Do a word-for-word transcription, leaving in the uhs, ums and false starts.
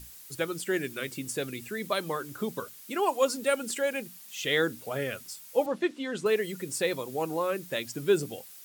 was demonstrated in nineteen seventy-three by Martin Cooper. You know what wasn't demonstrated? Shared plans. Over fifty years later, you can save on one line thanks to Visible.